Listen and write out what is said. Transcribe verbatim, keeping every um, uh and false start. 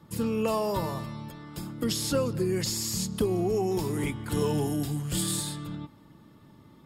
The law, or so their story goes.